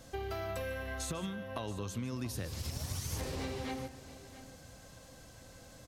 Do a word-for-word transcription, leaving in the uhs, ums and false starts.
Som al dos mil disset.